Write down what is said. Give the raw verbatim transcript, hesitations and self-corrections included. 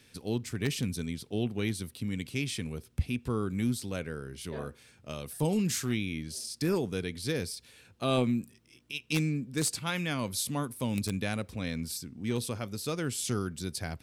old traditions and these old ways of communication with paper newsletters or yeah. uh, phone trees still that exist. Um, in this time now of smartphones and data plans, we also have this other surge that's happening